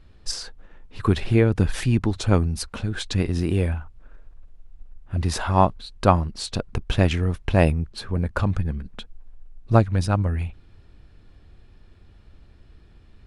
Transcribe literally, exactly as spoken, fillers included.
He could hear the feeble tones close to his ear, and his heart danced at the pleasure of playing to an accompaniment like Miss Amory.